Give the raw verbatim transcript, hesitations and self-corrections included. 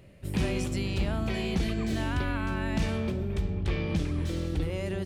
face the only denial. Little